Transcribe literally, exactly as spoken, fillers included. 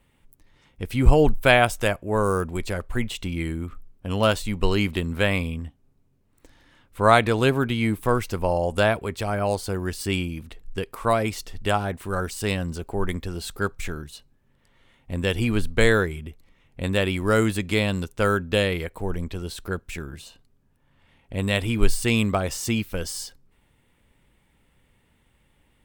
If you hold fast that word which I preached to you, unless you believed in vain. For I delivered to you first of all that which I also received, that Christ died for our sins according to the Scriptures, and that he was buried, and that he rose again the third day according to the Scriptures, and that he was seen by Cephas,